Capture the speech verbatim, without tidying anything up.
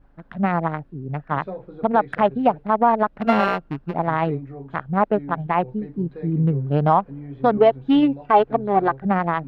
ลัคนาราศีนะคะสำหรับใครที่อยากทราบว่าลัคนาราศีคืออะไรสามารถไปฟังได้ที่ อี พี หนึ่งเลยเนาะส่วนเว็บที่ใช้คำนวณลัคนารา